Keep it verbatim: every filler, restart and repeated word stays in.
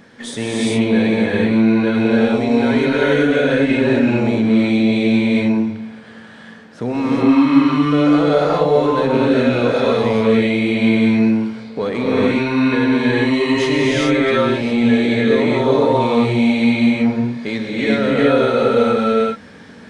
إنها من عبادنا المؤمنين ثم أغرقنا الآخرين وإن من شيعته لإبراهيم إذ جاء